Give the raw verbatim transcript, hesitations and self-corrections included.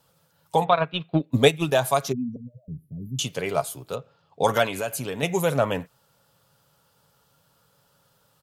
Comparativ cu mediul de afaceri în general, șaizeci și trei la sută, organizațiile neguvernamentale